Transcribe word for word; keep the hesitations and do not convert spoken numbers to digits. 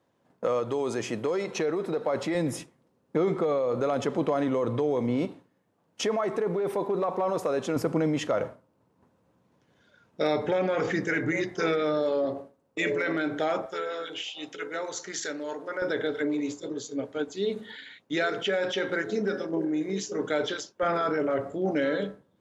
douăzeci și doi, cerut de pacienți încă de la începutul anilor două mii. Ce mai trebuie făcut la planul ăsta? De ce nu se pune în mișcare? Planul ar fi trebuit uh, implementat uh, și trebuiau scrise normele de către Ministerul Sănătății, iar ceea ce pretinde domnul ministru că acest plan are lacune,